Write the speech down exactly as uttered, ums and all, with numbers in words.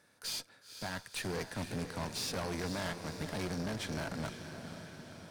back to a company called Sell Your Mac. I think I even mentioned that in that